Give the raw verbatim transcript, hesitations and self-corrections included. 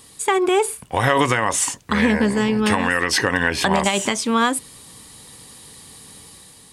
さんです。おはようございます。おはようございます。今日もよろしくお願いします。お願いいたします。